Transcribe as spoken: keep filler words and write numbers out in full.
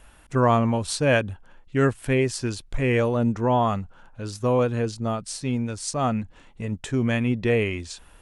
Geronimo said, "Your face is pale and drawn, as though it has not seen the sun in too many days."